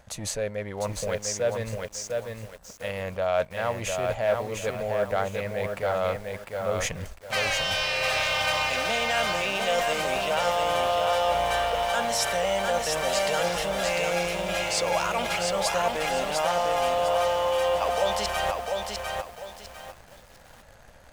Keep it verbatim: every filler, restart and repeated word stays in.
to say maybe one point seven, and uh, now we should have a little bit more dynamic uh, motion. motion. It may not mean nothing to y'all. Understand nothing was done for me, so I don't plan on stopping it. I want it. I want it.